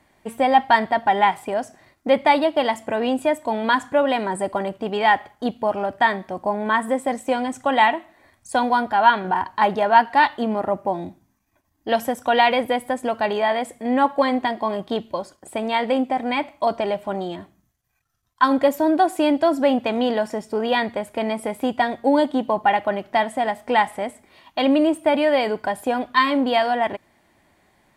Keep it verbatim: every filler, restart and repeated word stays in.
Estela Panta Palacios detalla que las provincias con más problemas de conectividad y por lo tanto con más deserción escolar son Huancabamba, Ayabaca y Morropón. Los escolares de estas localidades no cuentan con equipos, señal de internet o telefonía. Aunque son doscientos veinte mil los estudiantes que necesitan un equipo para conectarse a las clases, el Ministerio de Educación ha enviado a la